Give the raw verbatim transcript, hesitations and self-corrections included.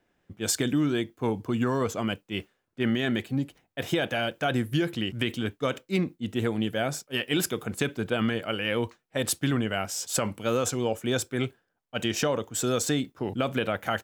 bliver skældt ud ikke, på, på Euros om, at det, det er mere mekanik, at her, der, der er det virkelig viklet godt ind i det her univers, og jeg elsker konceptet der med at lave, have et spilunivers, som breder sig ud over flere spil, og det er sjovt at kunne sidde og se på Love Letter-karakterer,